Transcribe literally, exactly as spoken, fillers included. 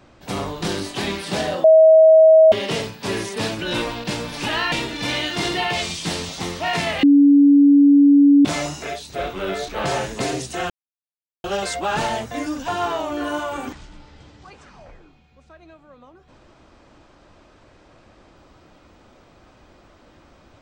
Why you hold on? Wait, we're fighting over Ramona?